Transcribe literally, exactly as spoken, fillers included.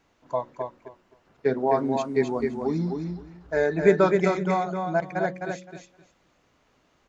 شێروان و شێروانی بووی لەوێ دادگەهێدا مەرگەلەک تشت